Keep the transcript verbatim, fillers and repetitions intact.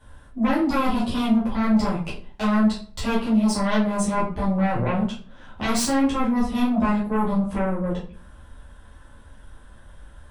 One day he came upon deck, and, taking his arm as had been well wont, I sauntered with him backward and forward.